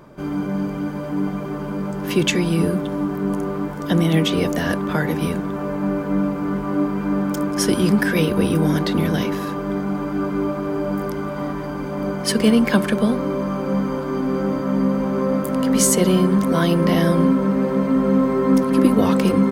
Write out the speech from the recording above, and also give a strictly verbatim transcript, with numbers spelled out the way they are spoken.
future you and the energy of that part of you, so that you can create what you want in your life. So getting comfortable. You could be sitting, lying down. You could be walking.